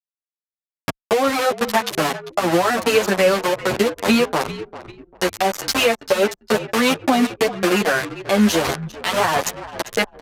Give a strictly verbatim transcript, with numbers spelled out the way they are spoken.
Fully open hatchback, a warranty is available for this vehicle. The S T S boasts a three point six liter engine and has a